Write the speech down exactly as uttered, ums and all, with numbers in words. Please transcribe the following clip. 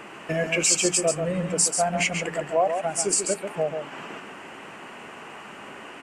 United States Army in the Spanish-American War, Francis left home.